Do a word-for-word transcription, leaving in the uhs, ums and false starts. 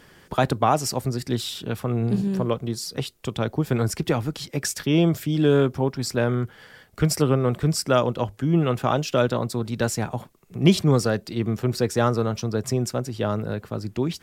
breite Basis offensichtlich von, mhm. von Leuten, die es echt total cool finden. Und es gibt ja auch wirklich extrem viele Poetry Slam Künstlerinnen und Künstler und auch Bühnen und Veranstalter und so, die das ja auch nicht nur seit eben fünf, sechs Jahren, sondern schon seit zehn, zwanzig Jahren äh, quasi durch,